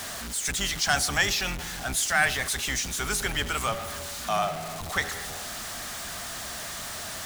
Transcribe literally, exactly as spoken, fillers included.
strategic transformation, and strategy execution. So this is going to be a bit of a, uh, a quick